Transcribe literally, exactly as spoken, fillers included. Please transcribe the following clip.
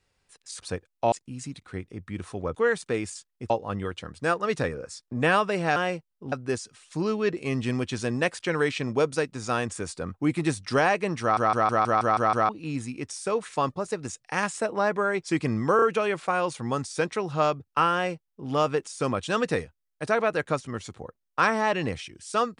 Website. It's easy to create a beautiful web. Squarespace, it's all on your terms. Now, let me tell you this. Now they have, I love this Fluid Engine, which is a next-generation website design system where you can just drag and drop, drop, drop, drop, drop, drop, drop, drop. Easy. It's so fun. Plus, they have this asset library, so you can merge all your files from one central hub. I love it so much. Now, let me tell you. I talk about their customer support. I had an issue. Some